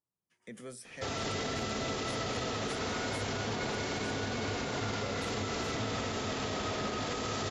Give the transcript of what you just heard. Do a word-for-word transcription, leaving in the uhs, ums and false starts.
It was held